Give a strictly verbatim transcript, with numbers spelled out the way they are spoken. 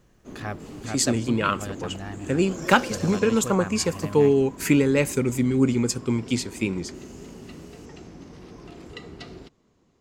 Ξύσινοι άνθρωπος. Δηλαδή, κάποια στιγμή πρέπει να σταματήσει αυτό το φιλελεύθερο δημιούργημα της ατομικής ευθύνης.